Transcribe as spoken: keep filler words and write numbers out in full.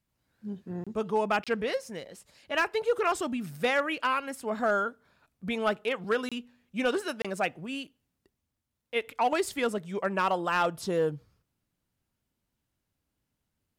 mm-hmm. but go about your business. And I think you can also be very honest with her, being like, it really, you know, this is the thing. It's like we, it always feels like you are not allowed to